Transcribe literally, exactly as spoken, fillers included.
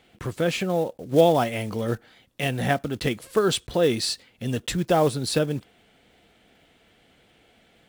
professional walleye angler and happened to take first place in the two thousand seven